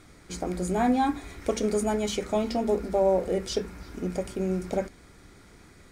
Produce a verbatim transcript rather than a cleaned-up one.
tam doznania, po czym doznania się kończą, bo, bo przy takim